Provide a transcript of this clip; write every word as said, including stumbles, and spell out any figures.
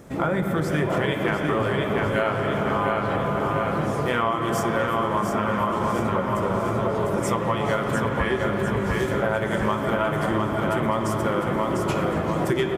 I think first day of training camp, really. Yeah. Uh, you know, obviously there for a long time, but uh, at some point you got to turn the page. And I had a good month, and I had a good month, two months to months to, to get.